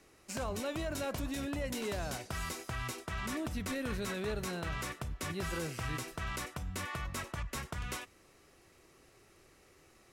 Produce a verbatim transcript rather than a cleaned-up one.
Жал, наверное, от удивления. Ну, теперь уже, наверное, не дрожит.